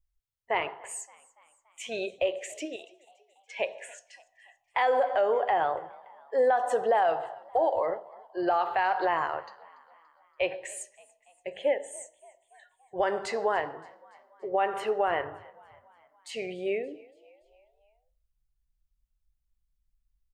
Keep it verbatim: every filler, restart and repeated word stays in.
thanks. T X T, text. L O L, lots of love, or laugh out loud. X, a kiss. One to one, one to one. To you,